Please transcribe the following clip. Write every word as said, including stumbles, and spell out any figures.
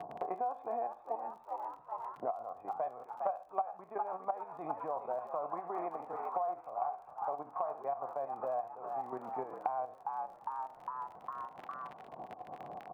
Is Ursula here? No, no, she's better. But, like, we do an amazing job there, so we really need to pray for that. So we pray that we have a venue there that would be really good as...